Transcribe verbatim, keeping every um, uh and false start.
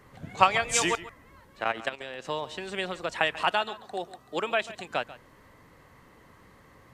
광양여고. 자, 이 장면에서 신수민 선수가 잘 받아놓고 오른발 슈팅까지.